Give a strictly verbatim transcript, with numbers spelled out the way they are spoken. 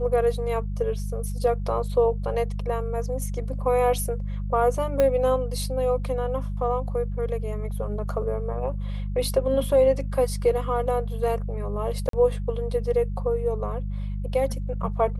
garajını yaptırırsın. Sıcaktan soğuktan etkilenmez. Mis gibi koyarsın. Bazen böyle binanın dışında yol kenarına falan koyup öyle gelmek zorunda kalıyorum eve. Ve işte bunu söyledik kaç kere hala düzeltmiyorlar. İşte boş bulunca direkt koyuyorlar. E, Gerçekten apartman